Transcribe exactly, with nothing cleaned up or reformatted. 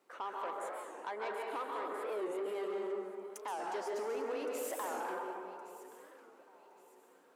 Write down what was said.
conference. Our next conference is in uh, just three weeks. Uh,